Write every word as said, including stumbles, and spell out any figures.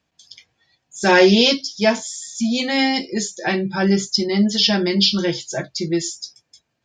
Saed Yassine ist ein palästinensischer Menschenrechtsaktivist.